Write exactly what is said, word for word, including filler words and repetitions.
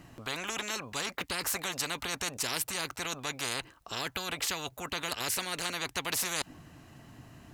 ಬೆಂಗಳೂರಿನಲ್ಲಿ ಬೈಕ್ ಟ್ಯಾಕ್ಸಿಗಳ ಜನಪ್ರಿಯತೆ ಜಾಸ್ತಿ ಆಗ್ತಿರೋದ್ ಬಗ್ಗೆ ಆಟೋ ರಿಕ್ಷಾ ಒಕ್ಕೂಟಗಳು ಅಸಮಾಧಾನ ವ್ಯಕ್ತಪಡಿಸಿವೆ.